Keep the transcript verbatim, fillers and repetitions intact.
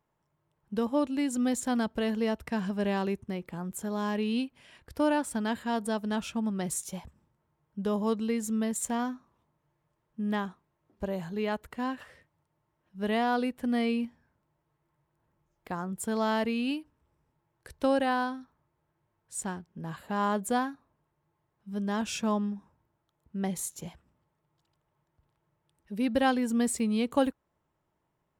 Dohodli sme sa na prehliadkach v realitnej kancelárii, ktorá sa nachádza v našom meste. Dohodli sme sa na prehliadkach v realitnej kancelárii, ktorá sa nachádza v našom meste. Vybrali sme si niekoľko